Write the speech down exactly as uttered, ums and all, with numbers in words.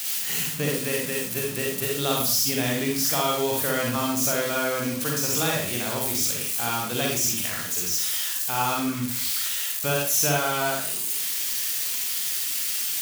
that, that, that, that, that loves, you know, Luke Skywalker and Han Solo and Princess Leia, you know, obviously, um, the legacy characters. Um, but uh,